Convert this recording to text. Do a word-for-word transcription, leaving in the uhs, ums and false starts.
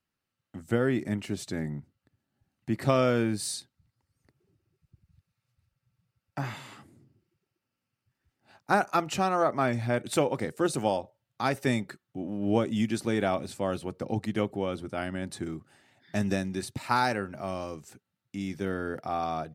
very interesting because uh, I, I'm trying to wrap my head. So, okay, first of all, I think what you just laid out as far as what the okie doke was with Iron Man two, and then this pattern of either uh,